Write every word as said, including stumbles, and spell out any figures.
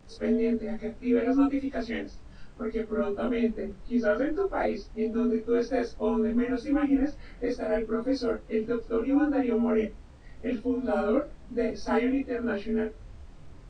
pendiente a que active las notificaciones, porque prontamente, quizás en tu país, en donde tú estés o donde menos imagines, estará el profesor, el doctor Iván Darío Moreno, el fundador de Zion International.